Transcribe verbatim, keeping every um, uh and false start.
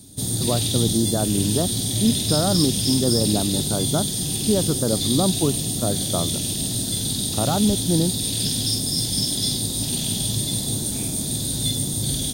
Başkanı liderliğinde ilk karar metninde verilen mesajlar piyasa tarafından pozitif karşılandı. Karar metninin